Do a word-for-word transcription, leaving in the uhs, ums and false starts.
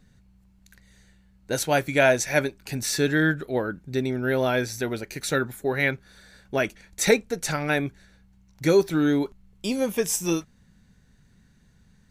That's why if you guys haven't considered or didn't even realize there was a Kickstarter beforehand, like, take the time, go through, even if it's the